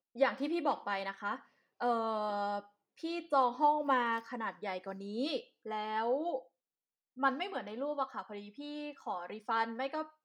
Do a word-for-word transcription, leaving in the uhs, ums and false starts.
อย่างที่พี่บอกไปนะคะ เอ่อ พี่จองห้องมาขนาดใหญ่กว่านี้ แล้วมันไม่เหมือนในรูปอะค่ะ พอดีพี่ขอ refund ไม่ก็